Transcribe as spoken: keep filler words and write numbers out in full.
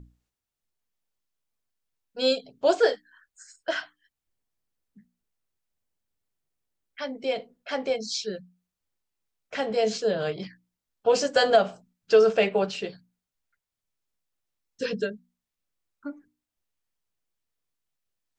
你不是看电看电视看电视而已，不是真的就是飞过去。对对，